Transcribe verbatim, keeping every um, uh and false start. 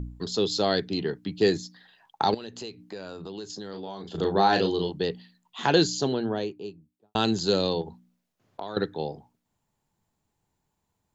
I'm so sorry, Peter, because I want to take uh, the listener along for the ride a little bit. How does someone write a gonzo article?